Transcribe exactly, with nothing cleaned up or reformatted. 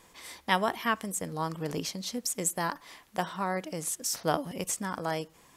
Now, what happens in long relationships is that the heart is slow. It's not like